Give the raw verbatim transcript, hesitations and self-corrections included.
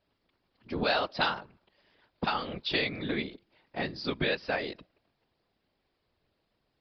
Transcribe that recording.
Joel Tan, Pang Cheng Lui, and Zubair Said.